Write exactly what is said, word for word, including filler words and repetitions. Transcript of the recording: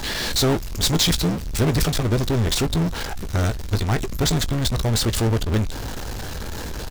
So smooth shift tool, very different from the bevel tool and extrude tool, uh, but in my personal experience not always straightforward when